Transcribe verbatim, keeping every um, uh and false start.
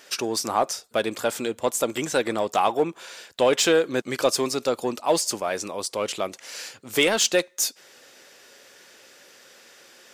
gestoßen hat. Bei dem Treffen in Potsdam ging es ja genau darum, Deutsche mit Migrationshintergrund auszuweisen aus Deutschland. Wer steckt